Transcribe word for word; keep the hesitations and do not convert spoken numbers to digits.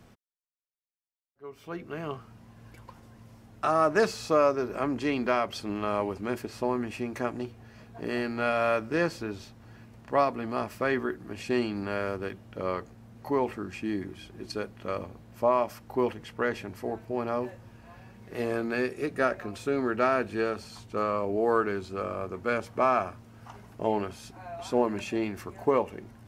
Go to sleep now. Uh, this, uh, the, I'm Gene Dobson uh, with Memphis Sewing Machine Company, and uh, this is probably my favorite machine uh, that uh, quilters use. It's that uh, F O F Quilt Expression four point oh, and it, it got Consumer Digest uh, award as uh, the best buy on a sewing machine for quilting.